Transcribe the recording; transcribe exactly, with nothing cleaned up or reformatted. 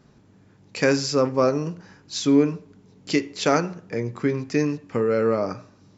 Kesavan Soon Kit Chan and Quentin Pereira